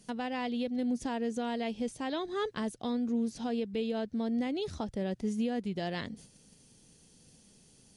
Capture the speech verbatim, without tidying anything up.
محور علی ابن موسی رضا علیه السلام هم از آن روزهای به یاد ماندنی خاطرات زیادی دارند.